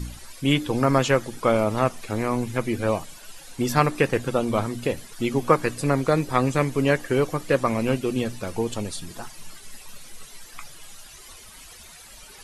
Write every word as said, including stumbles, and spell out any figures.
미 동남아시아 국가연합 경영협의회와 미 산업계 대표단과 함께 미국과 베트남 간 방산 분야 교역 확대 방안을 논의했다고 전했습니다.